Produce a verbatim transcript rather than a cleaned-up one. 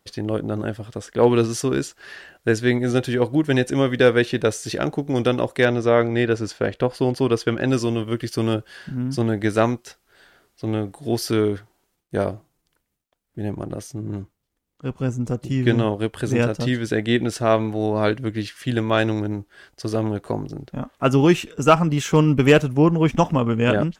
ich den Leuten dann einfach das glaube, dass es so ist. Deswegen ist es natürlich auch gut, wenn jetzt immer wieder welche das sich angucken und dann auch gerne sagen, nee, das ist vielleicht doch so und so, dass wir am Ende so eine, wirklich so eine, mhm. so eine Gesamt, so eine große, ja, wie nennt man das? Ein repräsentative Genau, repräsentatives Ergebnis haben, wo halt wirklich viele Meinungen zusammengekommen sind. Ja, also ruhig Sachen, die schon bewertet wurden, ruhig nochmal bewerten. Ja.